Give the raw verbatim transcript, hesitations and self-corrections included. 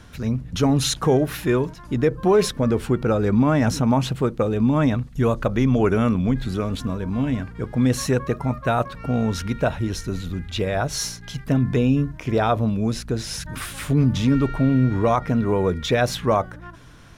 John Schofield. E depois, quando eu fui para a Alemanha, essa mostra foi para a Alemanha, e eu acabei morando muitos anos na Alemanha, eu comecei a ter contato com os guitarristas do jazz, que também criavam músicas fundindo com rock and roll, jazz rock.